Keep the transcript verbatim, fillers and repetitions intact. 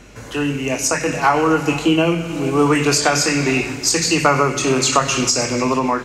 During the uh, second hour of the keynote, we will be discussing the sixty-five oh two instruction set in a little more